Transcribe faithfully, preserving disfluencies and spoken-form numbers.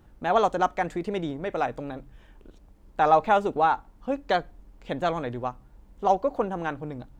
แม้ว่าเราจะรับการทรีตที่ไม่ดีไม่เป็นไรตรงนั้นแต่เราแค่รู้สึกว่าเฮ้ยแกเห็นใจเราหน่อยดีวะเราก็คนทำงานคนหนึ่งอะ